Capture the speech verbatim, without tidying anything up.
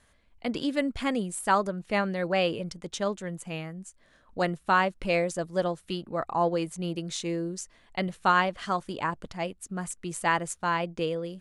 and even pennies seldom found their way into the children's hands, when five pairs of little feet were always needing shoes, and five healthy appetites must be satisfied daily.